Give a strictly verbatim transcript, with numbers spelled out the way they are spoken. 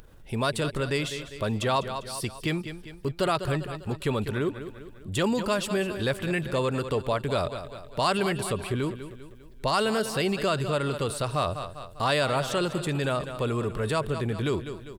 హిమాచల్ ప్రదేశ్, పంజాబ్, సిక్కిం, ఉత్తరాఖండ్ ముఖ్యమంత్రులు, జమ్మూ కాశ్మీర్ లెఫ్టినెంట్ గవర్నర్తో పాటుగా పార్లమెంటు సభ్యులు, పాలన, సైనిక అధికారులతో సహా ఆయా రాష్ట్రాలకు చెందిన పలువురు ప్రజాప్రతినిధులు